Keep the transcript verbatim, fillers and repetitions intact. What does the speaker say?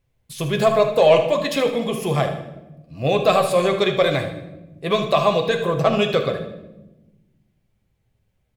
ସୁବିଧାପ୍ରାପ୍ତ ଅଳ୍ପ କିଛି ଲୋକଙ୍କୁ ସୁହାଏ, ମୁଁ ତାହା ସହ୍ୟ କରିପାରେ ନାହିଁ ଏବଂ ତାହା ମୋତେ କ୍ରୋଧାନ୍ୱିତ କରେ।